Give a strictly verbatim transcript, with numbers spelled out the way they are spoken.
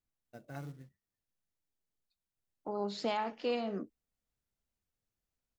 la tarde. O sea que